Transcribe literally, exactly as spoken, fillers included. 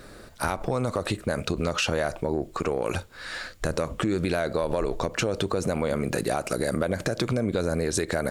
ápolnak, akik nem tudnak saját magukról. Tehát a külvilággal való kapcsolatuk az nem olyan, mint egy átlagembernek. Tehát ők nem igazán érzékelnek